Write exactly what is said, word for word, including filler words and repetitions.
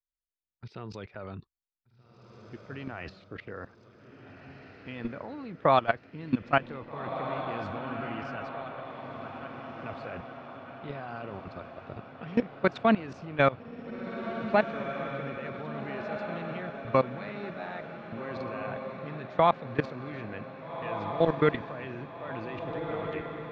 That sounds like heaven. Be pretty nice for sure. And the only product in the Plateau Accord Committee is vulnerability assessment. Enough said. Yeah, I don't want to talk about that. What's funny is, you know, the Plateau Accord Committee, they have vulnerability assessment in here, but way back, where's it at? In the trough of disillusionment is vulnerability prioritization technology.